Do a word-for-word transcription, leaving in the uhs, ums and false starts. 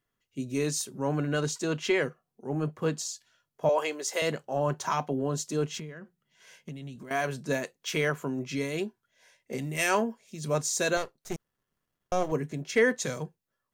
He gives Roman another steel chair. Roman puts Paul Heyman's head on top of one steel chair. And then he grabs that chair from Jay. And now he's about to set up to uh, with a concerto